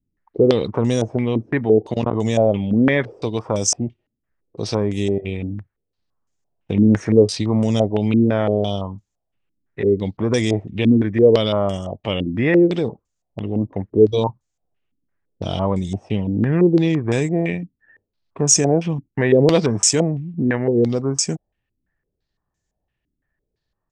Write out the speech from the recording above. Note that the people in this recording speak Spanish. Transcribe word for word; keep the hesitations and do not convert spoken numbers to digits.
Pero termina siendo un tipo como una comida de almuerzo, cosas así. O sea, de que termina siendo así como una comida eh, completa que es bien nutritiva para, para el día, yo creo. Algo muy completo. Ah, buenísimo. Yo no tenía idea de que, que hacían eso. Me llamó la atención, me llamó bien la atención.